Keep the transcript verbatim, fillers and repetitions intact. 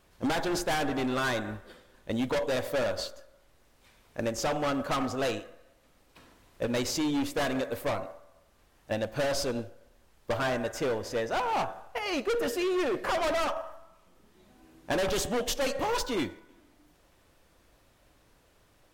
Imagine standing in line and you got there first, and then someone comes late and they see you standing at the front, and the person behind the till says, ah, hey, good to see you, come on up. And they just walk straight past you.